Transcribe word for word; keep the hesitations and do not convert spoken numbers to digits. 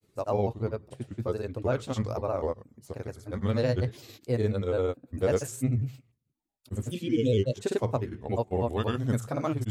auch beispielsweise in Deutschland, aber auch in äh, im Westen viele Schifffahrtbewegung aufbauen wollen. Jetzt kann man